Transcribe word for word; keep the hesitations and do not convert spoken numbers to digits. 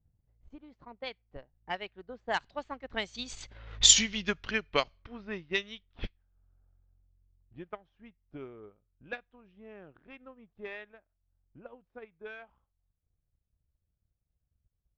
S'illustre en tête avec le dossard trois cent quatre-vingt-six. Suivi de près par Pouzet Yannick. Vient ensuite euh, l'Atogien Renaud Mickaël, l'Outsider